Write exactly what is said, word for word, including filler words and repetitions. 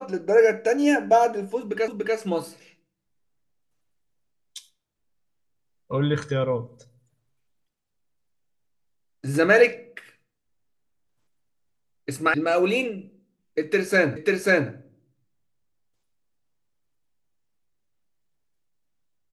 للدرجة التانية بعد الفوز بكأس بكأس مصر. قول لي اختيارات. الزمالك، اسماعيل، المقاولين، الترسانة الترسانة.